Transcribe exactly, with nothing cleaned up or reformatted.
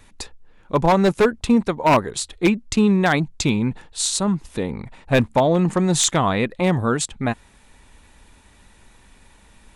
Upon the thirteenth of August, eighteen nineteen, something had fallen from the sky at Amherst, Massachusetts.